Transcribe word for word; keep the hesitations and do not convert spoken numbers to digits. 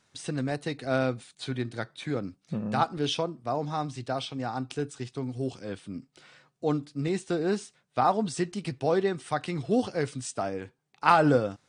Cinematic äh, zu den Draktüren. Mhm. Da hatten wir schon, warum haben sie da schon ihr Antlitz Richtung Hochelfen? Und nächste ist, warum sind die Gebäude im fucking Hochelfen-Style? Alle.